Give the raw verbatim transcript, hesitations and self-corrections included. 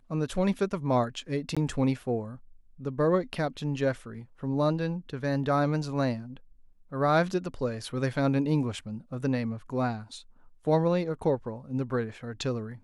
On the twenty-fifth of March, eighteen twenty-four, the Berwick Captain Geoffrey, from London to Van Diemen's Land, arrived at the place where they found an Englishman of the name of Glass, formerly a corporal in the British artillery.